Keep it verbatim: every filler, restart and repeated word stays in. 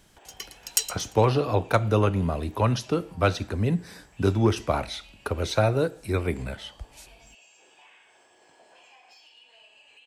Es posa al cap de l'animal i consta, bàsicament, de dues parts: cabeçada i regnes.